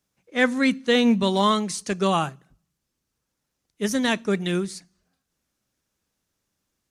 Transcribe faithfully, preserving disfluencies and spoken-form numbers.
Everything belongs to God. Isn't that good news?